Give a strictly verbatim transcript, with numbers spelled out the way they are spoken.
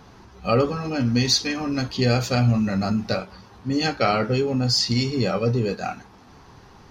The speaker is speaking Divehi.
އަޅުގަނޑުމެން މިސް މިހުންނަށް ކިޔާފައި ހުންނަ ނަންތައް މީހަކަށް އަޑުއިވުނަސް ހީހީ އަވަދިވެދާނެ